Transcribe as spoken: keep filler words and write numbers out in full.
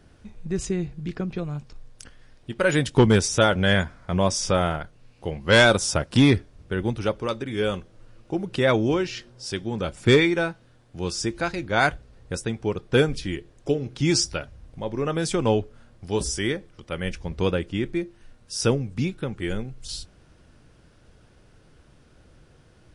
desse bicampeonato. E para a gente começar, né, a nossa conversa aqui, pergunto já para o Adriano, como que é hoje, segunda-feira, você carregar esta importante conquista, como a Bruna mencionou, você, juntamente com toda a equipe, são bicampeões